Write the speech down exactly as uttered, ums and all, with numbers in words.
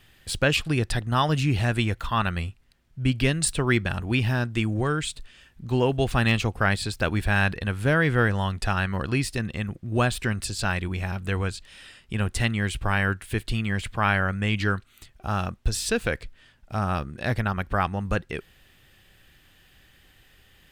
especially a technology-heavy economy, begins to rebound. We had the worst global financial crisis that we've had in a very, very long time, or at least in, in Western society we have. There was, you know, ten years prior, fifteen years prior, a major uh, Pacific um, economic problem, but it